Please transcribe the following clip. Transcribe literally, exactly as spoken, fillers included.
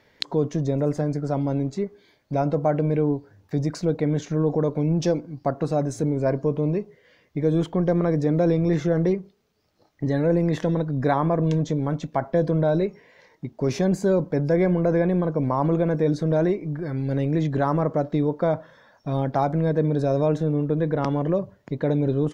తీసుకోవచ్చు జనరల్ సైన్స్కి సంబంధించి. దాంతోపాటు మీరు ఫిజిక్స్లో కెమిస్ట్రీలో కూడా కొంచెం పట్టు సాధిస్తే మీకు సరిపోతుంది. ఇక చూసుకుంటే మనకి జనరల్ ఇంగ్లీష్ అండి. జనరల్ ఇంగ్లీష్లో మనకు గ్రామర్ నుంచి మంచి పట్టేది ఉండాలి. ఈ క్వశ్చన్స్ పెద్దగా ఏమి ఉండదు కానీ మనకు మామూలుగానే తెలిసి ఉండాలి. మన ఇంగ్లీష్ గ్రామర్ ప్రతి ఒక్క టాపిక్ అయితే మీరు చదవాల్సి ఉంటుంది గ్రామర్లో. ఇక్కడ మీరు చూసు